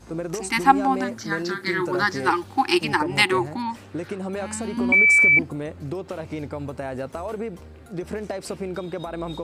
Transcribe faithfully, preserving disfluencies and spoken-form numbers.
근데 삼 번은 지하철길을 원하지도 않고 애기는 안 데려오고 लेकिन हमें अक्सर इकोनॉमिक्स के बुक में दो तरह की इनकम बताया जाता है और भी डिफरेंट टाइप्स ऑफ इनकम के बारे में हमको